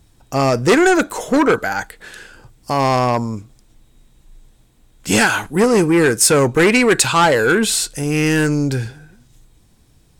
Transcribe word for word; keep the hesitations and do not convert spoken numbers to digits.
Uh, they don't have a quarterback. Um, yeah, really weird. So Brady retires, and